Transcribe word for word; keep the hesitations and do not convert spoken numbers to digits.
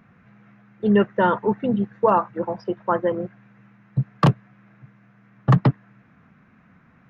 Il n'obtint aucune victoire durant ces trois années.